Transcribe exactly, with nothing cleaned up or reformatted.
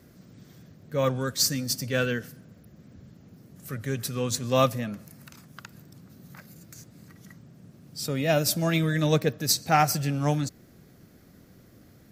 God works things together for good to those who love Him. So yeah, this morning we're going to look at this passage in Romans